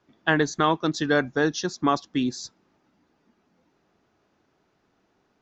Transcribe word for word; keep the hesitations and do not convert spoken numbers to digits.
and is now considered Welsh's masterpiece.